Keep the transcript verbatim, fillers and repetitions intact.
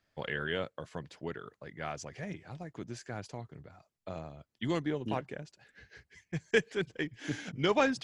area are from Twitter. Like guys like, hey, I like what this guy's talking about. Uh, you want to be on the yeah. podcast? they, nobody's